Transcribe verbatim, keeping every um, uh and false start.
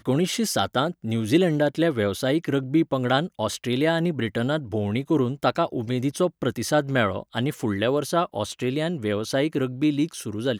एकुणीसशें सातांत न्यूझीलंडांतल्या वेवसायीक रग्बी पंगडान ऑस्ट्रेलिया आनी ब्रिटनांत भोंवडी करून ताका उमेदीचो प्रतिसाद मेळ्ळो आनी फुडल्या वर्सा ऑस्ट्रेलियांत वेवसायीक रग्बी लीग सुरू जाली.